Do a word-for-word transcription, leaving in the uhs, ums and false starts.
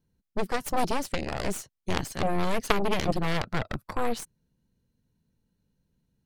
we've got some ideas for you guys. Yes, and we're really excited to get into that, but of course,